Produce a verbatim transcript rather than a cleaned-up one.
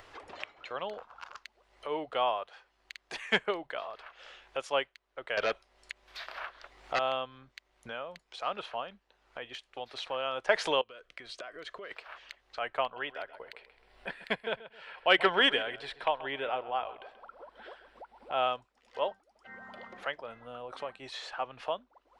Journal? Oh god. Oh god. That's like, okay. Um, no, sound is fine. I just want to slow down the text a little bit, because that goes quick. So I can't read that quick. Well, I can read it, I just can't read it out loud. Um, well, Franklin uh, looks like he's having fun.